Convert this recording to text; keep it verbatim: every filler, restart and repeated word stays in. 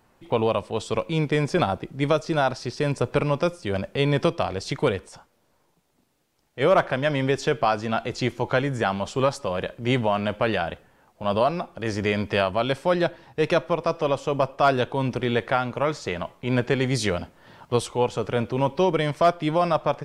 qualora fossero intenzionati di vaccinarsi senza prenotazione e in totale sicurezza. E ora cambiamo invece pagina e ci focalizziamo sulla storia di Yvonne Pagliari, una donna residente a Valle Foglia e che ha portato la sua battaglia contro il cancro al seno in televisione. Lo scorso trentuno ottobre, infatti, Yvonne ha partecipato